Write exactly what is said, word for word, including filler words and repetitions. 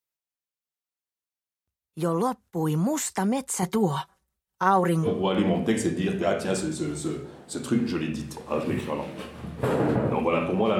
Jo loppui musta metsä tuo. Aurinko. On pourrait aller mon texte et dire ah tiens ce, ce, ce, ce truc je l'ai dit. Ah je l'écris en langue. Donc voilà pour moi la